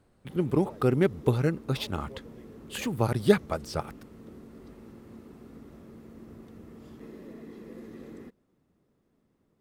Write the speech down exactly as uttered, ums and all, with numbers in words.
برونٛہہ کٔر مےٚ بہرن أچھ ناٹ۔ سُہ چُھ واریاہ بدذات۔